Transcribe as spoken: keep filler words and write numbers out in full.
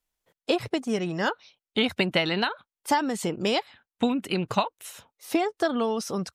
Ich bin Irina. Ich bin Elena. Zusammen sind wir Bunt im Kopf. Filterlos und